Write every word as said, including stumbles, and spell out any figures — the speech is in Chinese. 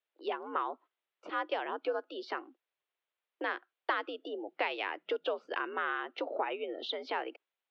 羊毛擦掉，然后丢到地上。那大地地母盖亚就咒死阿嬷，就怀孕了，生下了一个